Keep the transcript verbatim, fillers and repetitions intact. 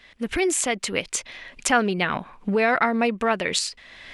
The prince said to it, "Tell me now, where are my brothers?"